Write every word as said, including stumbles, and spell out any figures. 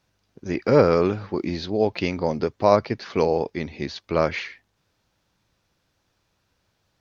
The Earl is walking on the parquet floor in his plush.